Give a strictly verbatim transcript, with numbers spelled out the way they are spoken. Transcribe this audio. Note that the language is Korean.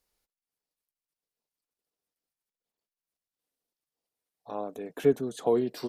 아, 네. 그래도 저희 둘